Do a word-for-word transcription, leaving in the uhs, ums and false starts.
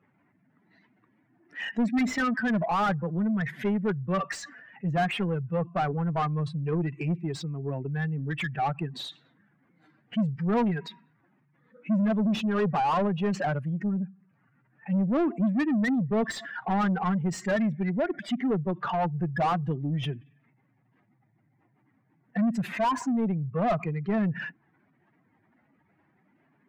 This may sound kind of odd, but one of my favorite books is actually a book by one of our most noted atheists in the world, a man named Richard Dawkins. He's brilliant. He's an evolutionary biologist out of England. And he wrote, he's written many books on, on his studies, but he wrote a particular book called The God Delusion. And it's a fascinating book. And again,